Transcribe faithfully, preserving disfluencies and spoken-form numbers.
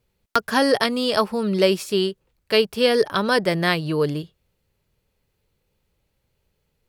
ꯃꯈꯜ ꯑꯅꯤ ꯑꯍꯨꯝ ꯂꯩꯁꯤ, ꯀꯩꯊꯦꯜ ꯑꯃꯗꯅ ꯌꯣꯜꯂꯤ꯫